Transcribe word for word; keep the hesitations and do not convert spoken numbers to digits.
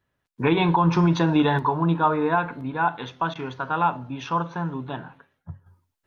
Gehien kontsumitzen diren komunikabideak dira espazio estatala bisortzen dutenak.